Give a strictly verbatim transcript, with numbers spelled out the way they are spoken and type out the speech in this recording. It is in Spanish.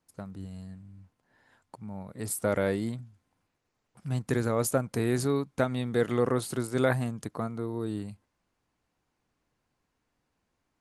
también como estar ahí. Me interesa bastante eso, también ver los rostros de la gente cuando voy